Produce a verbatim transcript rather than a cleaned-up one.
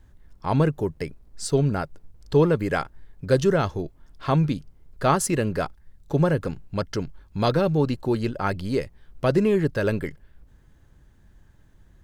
அமர்கோட்டை, சோம்நாத், தோலவிரா, கஜுராஹோ, ஹம்பி, காசிரங்கா, குமரகம் மற்றும் மகாபோதி கோயில் ஆகிய பதினேழு தலங்கள்